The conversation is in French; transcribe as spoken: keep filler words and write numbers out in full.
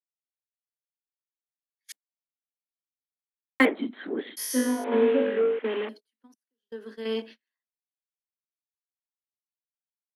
Pas du tout, justement au niveau de l'hôtel, tu penses que je devrais